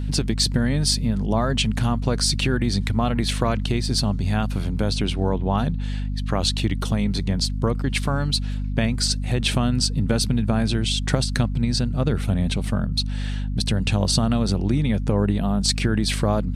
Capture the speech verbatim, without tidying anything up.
of experience in large and complex securities and commodities fraud cases on behalf of investors worldwide. He's prosecuted claims against brokerage firms, banks, hedge funds, investment advisors, trust companies, and other financial firms. Mister Intellisano is a leading authority on securities fraud